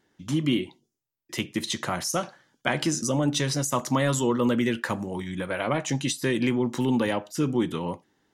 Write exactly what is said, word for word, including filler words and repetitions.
iyi bir teklif çıkarsa belki zaman içerisinde satmaya zorlanabilir kamuoyuyla beraber. Çünkü işte Liverpool'un da yaptığı buydu o.